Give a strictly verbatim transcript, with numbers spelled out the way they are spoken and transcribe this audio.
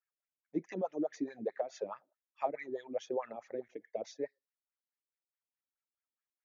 Víctima d'un accident de caça, Harry veu la seva nafra infectar-se